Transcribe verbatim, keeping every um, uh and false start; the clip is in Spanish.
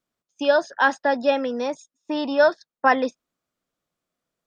hasta yemeníes, sirios, palestinos.